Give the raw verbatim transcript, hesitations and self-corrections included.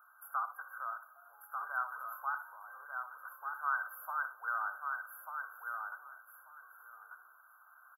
stopped the truck, and stood out with a flashlight, stood out with a flashlight, trying to find where I, trying to find where I went.